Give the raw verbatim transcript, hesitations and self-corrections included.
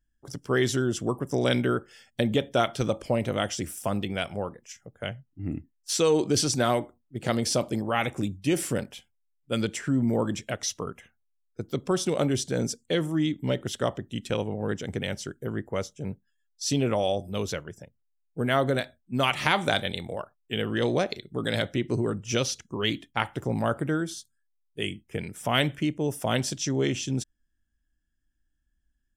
with appraisers, work with the lender, and get that to the point of actually funding that mortgage, okay? Mm-hmm. So this is now becoming something radically different than the true mortgage expert, that the person who understands every microscopic detail of a mortgage and can answer every question, seen it all, knows everything. We're now going to not have that anymore in a real way. We're going to have people who are just great tactical marketers. They can find people, find situations,